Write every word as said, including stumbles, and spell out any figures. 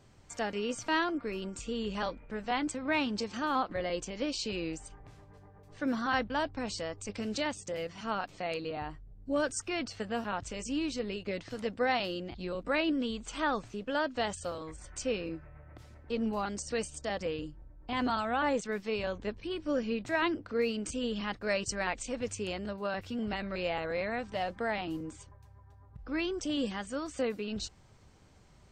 Studies found green tea helped prevent a range of heart-related issues, from high blood pressure to congestive heart failure. What's good for the heart is usually good for the brain. Your brain needs healthy blood vessels, too. In one Swiss study, M R Is revealed that people who drank green tea had greater activity in the working memory area of their brains. Green tea has also been